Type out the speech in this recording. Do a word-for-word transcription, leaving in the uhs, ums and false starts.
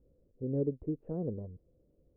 He noted two Chinamen.